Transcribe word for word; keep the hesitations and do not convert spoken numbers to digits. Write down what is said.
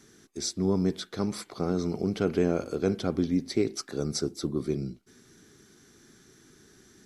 Ist nur mit Kampfpreisen unter der Rentabilitätsgrenze zu gewinnen.